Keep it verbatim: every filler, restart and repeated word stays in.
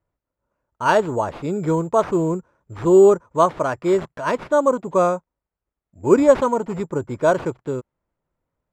आयज वाशीन घेवन पासून जोर वा फ्राकेझ कांयच ना मरे तुका. बरी आसा मरे तुजी प्रतिकारशक्त.